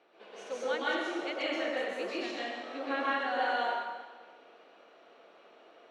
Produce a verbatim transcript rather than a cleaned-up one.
So, so once you enter the exhibition, you have the